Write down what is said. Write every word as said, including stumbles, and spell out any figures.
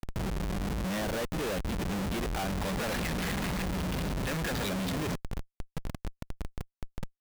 Me arranqué de aquí que tengo que ir a encontrar gente. Tenemos que hacer la misión de